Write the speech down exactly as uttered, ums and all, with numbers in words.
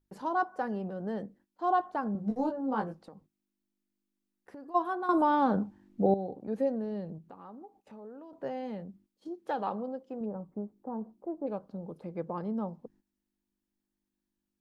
서랍장이면은 서랍장 문만 있죠. 그거 하나만 뭐 요새는 나무 결로 된 진짜 나무 느낌이랑 비슷한 스테디 같은 거 되게 많이 나오고